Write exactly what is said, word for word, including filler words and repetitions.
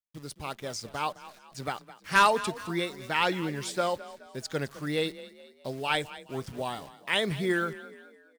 what this podcast is about. It's about how to create value in yourself that's going to create a life worthwhile. I am here